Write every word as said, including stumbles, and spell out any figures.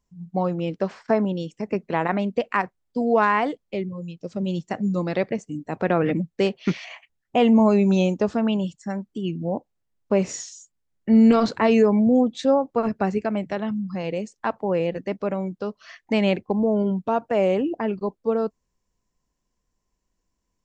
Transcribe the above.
movimiento feminista que claramente actual, el movimiento feminista no me representa, pero hablemos de el movimiento feminista antiguo, pues nos ayudó mucho, pues básicamente a las mujeres a poder de pronto tener como un papel, algo